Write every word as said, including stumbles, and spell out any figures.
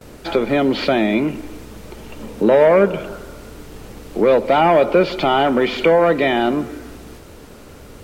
Of him saying, Lord, wilt thou at this time restore again